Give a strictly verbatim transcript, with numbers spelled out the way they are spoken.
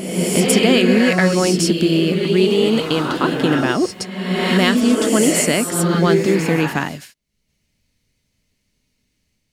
And today we are going to be reading and talking about Matthew twenty-six, one through thirty-five.